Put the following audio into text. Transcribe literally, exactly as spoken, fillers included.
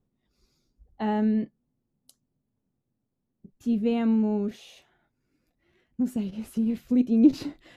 Um, tivemos, não sei, assim, aflitinhos,